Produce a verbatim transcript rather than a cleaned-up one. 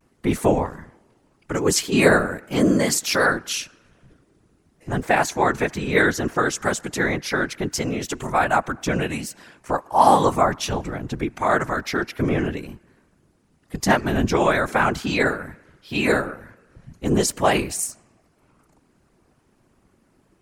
before. But it was here, in this church. And then fast forward fifty years, and First Presbyterian Church continues to provide opportunities for all of our children to be part of our church community. Contentment and joy are found here, here, in this place.